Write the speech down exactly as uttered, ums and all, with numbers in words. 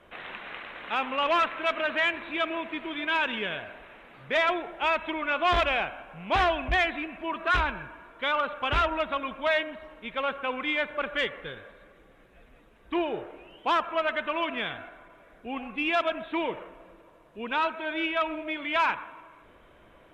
Amb la vostra presència multitudinària, veu atronadora, molt més important que les paraules eloqüents i que les teories perfectes. Tu, poble de Catalunya, un dia vençut, un altre dia humiliat,